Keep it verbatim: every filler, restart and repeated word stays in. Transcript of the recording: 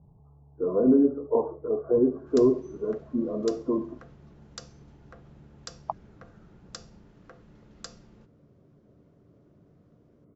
The release of her face showed that she understood.